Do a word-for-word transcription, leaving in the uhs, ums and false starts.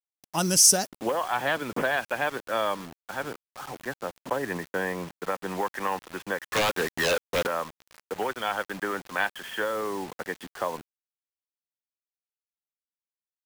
on this set? Well, I have in the past. I haven't. Um, I haven't. I don't guess I've played anything that I've been working on for this next project yet. But um, the boys and I have been doing some after show. I guess you call them